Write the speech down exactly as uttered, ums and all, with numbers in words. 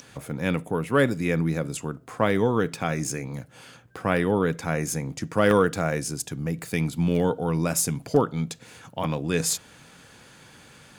And of course, right at the end, we have this word prioritizing. Prioritizing. To prioritize is to make things more or less important on a list.